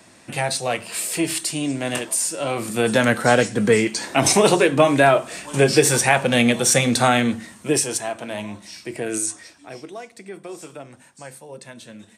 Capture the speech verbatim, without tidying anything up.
Catch like fifteen minutes of the Democratic debate. I'm a little bit bummed out that this is happening at the same time this is happening, because I would like to give both of them my full attention.